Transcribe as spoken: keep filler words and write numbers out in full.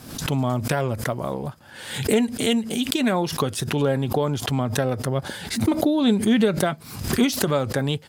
onnistumaan tällä tavalla. En, en ikinä usko, että se tulee niin kuin onnistumaan tällä tavalla. Sitten mä kuulin yhdeltä ystävältäni,